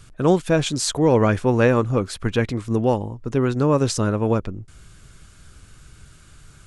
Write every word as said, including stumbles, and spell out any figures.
An old-fashioned squirrel rifle lay on hooks projecting from the wall, but there was no other sign of a weapon.